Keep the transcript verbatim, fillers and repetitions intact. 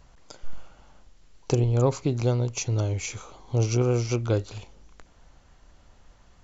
тренировки для начинающих жиросжигатель